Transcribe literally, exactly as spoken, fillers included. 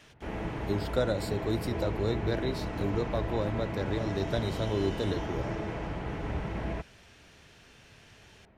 Euskaraz ekoitzitakoek, berriz, Europako hainbat herrialdetan izango dute lekua.